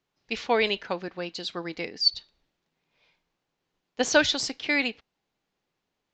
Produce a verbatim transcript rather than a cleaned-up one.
before any COVID wages were reduced. The Social Security